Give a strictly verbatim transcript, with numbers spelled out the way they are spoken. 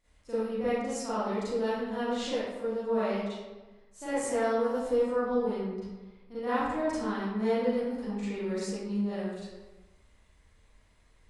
So he begged his father to let him have a ship for the voyage, set sail with a favorable wind, and after a time landed in the country where Signy lived.